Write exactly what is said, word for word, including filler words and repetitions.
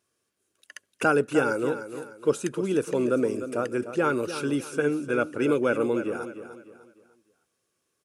Tale piano costituì le fondamenta del piano Schlieffen della Prima Guerra Mondiale.